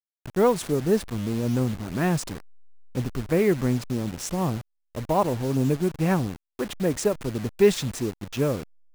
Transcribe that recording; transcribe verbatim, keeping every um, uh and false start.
The girl spilled this for me unknown to my master, and the purveyor brings me on the sly a bottle holding a good gallon, which makes up for the deficiency of the jug.